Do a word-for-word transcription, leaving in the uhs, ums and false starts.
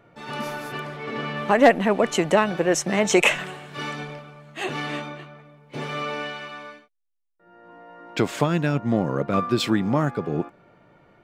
I don't know what you've done, but it's magic. To find out more about this remarkable